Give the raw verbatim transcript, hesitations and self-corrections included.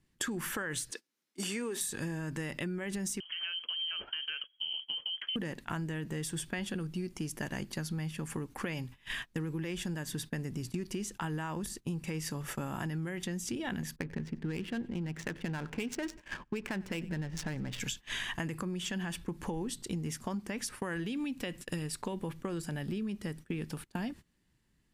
to first use uh, the emergency under the suspension of duties that I just mentioned for Ukraine. The regulation that suspended these duties allows, in case of uh, an emergency, unexpected situation, in exceptional cases, we can take the necessary measures. And the Commission has proposed, in this context, for a limited uh, scope of products and a limited period of time,